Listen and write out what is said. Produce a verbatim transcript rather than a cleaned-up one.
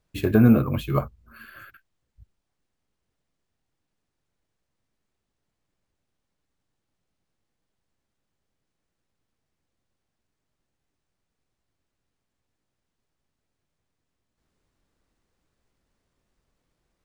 一些真正的东西吧。